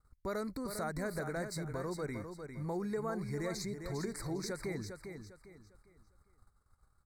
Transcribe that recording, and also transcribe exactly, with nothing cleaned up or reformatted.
परंतु साध्या दगडाची बरोबरी मौल्यवान हिऱ्याशी थोडीच होऊ शकेल.